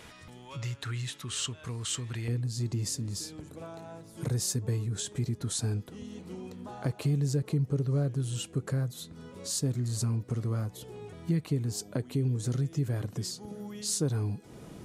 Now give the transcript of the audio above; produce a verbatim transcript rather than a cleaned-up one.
Dito isto, soprou sobre eles e disse-lhes: Recebei o Espírito Santo. Aqueles a quem perdoardes os pecados, ser-lhes-ão perdoados, e aqueles a quem os retiverdes, serão